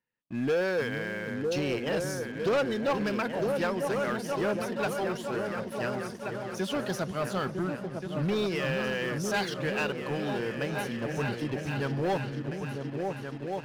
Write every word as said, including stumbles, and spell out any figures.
Le, euh, le J S le, donne le, énormément le, confiance le, à Garcia, c'est de la fausse confiance. C'est sûr que ça prend ça un peu, mais euh, sache que Adam Cole, même s'il n'a pas lutté depuis neuf mois,